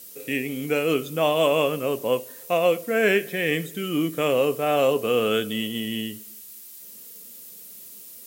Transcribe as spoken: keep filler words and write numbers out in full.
King, there's none above our great James, Duke of Albany.